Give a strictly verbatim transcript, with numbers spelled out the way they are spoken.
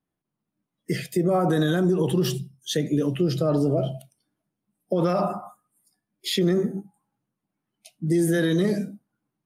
İhtiba denilen bir oturuş şekli, oturuş tarzı var. O da kişinin dizlerini